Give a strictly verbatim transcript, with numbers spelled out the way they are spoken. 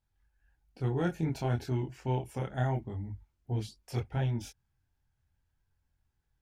The working title for the album was "The Pains".